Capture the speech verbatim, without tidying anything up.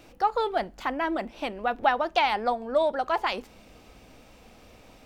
ก็คือเหมือนฉันน่ะเหมือนเห็นแวบๆว่าแกลงรูปแล้วก็ใส่